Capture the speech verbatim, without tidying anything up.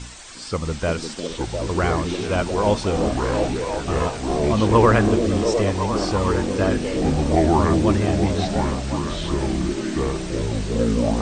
some of the best around that were also uh, on the lower end of the standings. So that on one hand means